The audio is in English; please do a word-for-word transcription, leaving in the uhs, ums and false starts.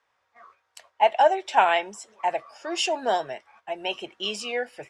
At other times, at a crucial moment, I make it easier for